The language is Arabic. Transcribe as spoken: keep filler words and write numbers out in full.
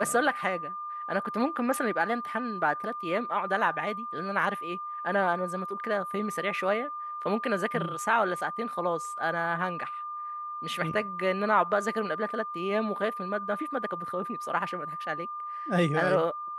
بس اقول لك حاجه، انا كنت ممكن مثلا يبقى عليا امتحان بعد ثلاث ايام اقعد العب عادي، لان انا عارف ايه، انا انا زي ما تقول كده فهمي سريع شويه، فممكن اذاكر مم. ساعه ولا ساعتين خلاص انا هنجح. مش مم. محتاج ان انا اقعد بقى اذاكر من قبلها ثلاث ايام وخايف من الماده. مفيش ماده كانت بتخوفني بصراحه عشان ما اضحكش عليك. ايوه، انا ايوه. لو